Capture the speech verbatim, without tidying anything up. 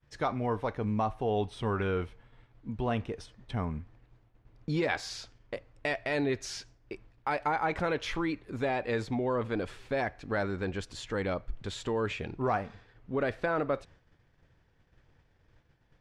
It's got more of like a muffled sort of blanket tone. Yes, and it's I, I, I kind of treat that as more of an effect rather than just a straight up distortion. Right. What I found about